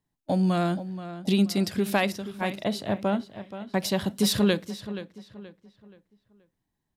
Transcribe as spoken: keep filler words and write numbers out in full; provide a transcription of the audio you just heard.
om, uh, om uh, drieëntwintig uur vijftig ga ik S-appen. Ga ik zeggen, het is gelukt. Het is gelukt. Het is gelukt. Het is gelukt.